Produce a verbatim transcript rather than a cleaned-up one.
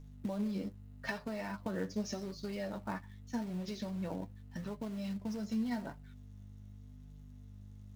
模拟开会啊，或者做小组作业的话，像你们这种有很多过年工作经验的，